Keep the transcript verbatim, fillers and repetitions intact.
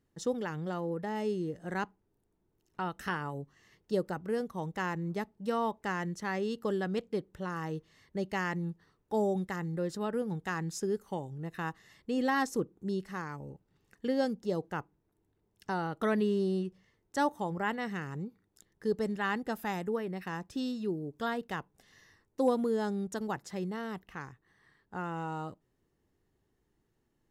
ช่วงหลังเราได้รับข่าวเกี่ยวกับเรื่องของการยักยอกการใช้กลเม็ดเด็ดพลายในการโกงกันโดยเฉพาะเรื่องของการซื้อของนะคะนี่ล่าสุดมีข่าวเรื่องเกี่ยวกับกรณีเจ้าของร้านอาหารคือเป็นร้านกาแฟด้วยนะคะที่อยู่ใกล้กับตัวเมืองจังหวัดชัยนาทค่ะ